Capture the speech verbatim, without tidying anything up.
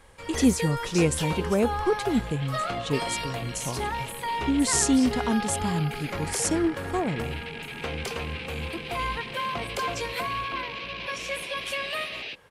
"It is your clear-sighted way of putting things," she explained softly. "You seem to understand people so thoroughly."